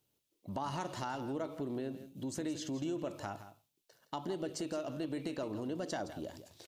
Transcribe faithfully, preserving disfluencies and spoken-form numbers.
बाहर था, गोरखपुर में दूसरे स्टूडियो पर था, अपने बच्चे का अपने बेटे का उन्होंने बचाव किया।